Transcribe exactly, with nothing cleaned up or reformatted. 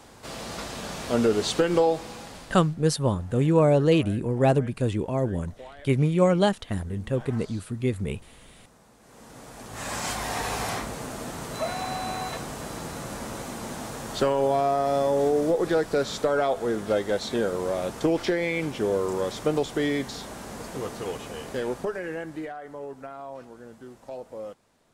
under the spindle. Come, Miss Vaughn, though you are a lady, or rather because you are one, give me your left hand in token that you forgive me. So, uh, what would you like to start out with, I guess, here? Uh, tool change or uh, spindle speeds? Let's do a tool change. Okay, we're putting it in M D I mode now, and we're going to do call up a